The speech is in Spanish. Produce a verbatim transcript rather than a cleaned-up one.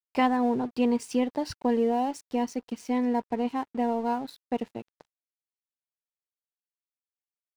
Cada uno tiene ciertas cualidades que hace que sean la pareja de abogados perfecta.